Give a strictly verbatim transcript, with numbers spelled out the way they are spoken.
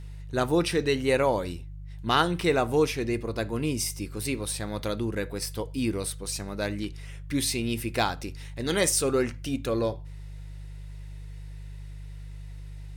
la voce degli eroi, ma anche la voce dei protagonisti, così possiamo tradurre questo Heroes, possiamo dargli più significati, e non è solo il titolo